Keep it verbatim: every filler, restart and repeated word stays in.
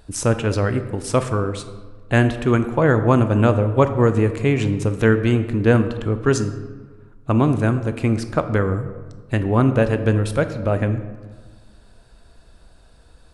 such as are equal sufferers, and to inquire one of another what were the occasions of their being condemned to a prison, among them the king's cupbearer, and one that had been respected by him,